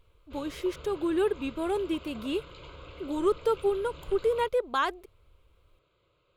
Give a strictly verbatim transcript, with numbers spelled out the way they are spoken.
বৈশিষ্ট্যগুলোর বিবরণ দিতে গিয়ে গুরুত্বপূর্ণ খুঁটিনাটি বাদ